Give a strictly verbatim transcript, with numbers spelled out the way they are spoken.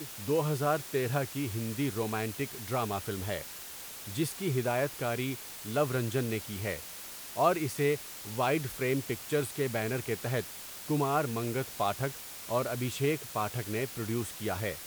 دو ہزار تیرہ کی ہندی رومانٹک ڈرامہ فلم ہے جس کی ہدایت کاری لو رنجن نے کی ہے اور اسے وائڈ فریم پکچرز کے بینر کے تحت کمار منگت پاٹھک اور ابھیشیک پاٹھک نے پروڈیوس کیا ہے۔